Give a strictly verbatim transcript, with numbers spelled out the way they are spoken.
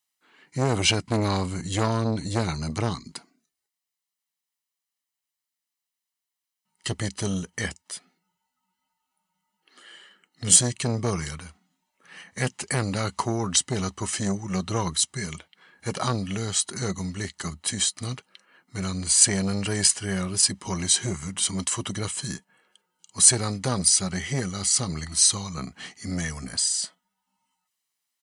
i översättning av Jan Järnebrand. Kapitel ett. Musiken började. Ett enda ackord spelat på fiol och dragspel. Ett andlöst ögonblick av tystnad medan scenen registrerades i Pollys huvud som ett fotografi, och sedan dansade hela samlingssalen i Meoness.